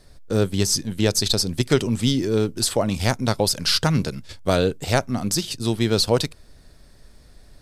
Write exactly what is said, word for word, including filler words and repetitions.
äh, wie, es, wie hat sich das entwickelt und wie äh, ist vor allen Dingen Herten daraus entstanden? Weil Herten an sich, so wie wir es heute